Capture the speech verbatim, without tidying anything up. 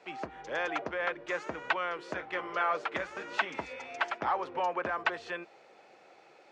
Early bird gets the worm, second mouse gets the cheese. I was born with ambition.